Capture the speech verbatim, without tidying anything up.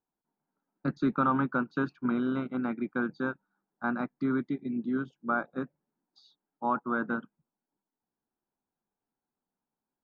Its economy consists mainly in agriculture, an activity induced by its hot weather.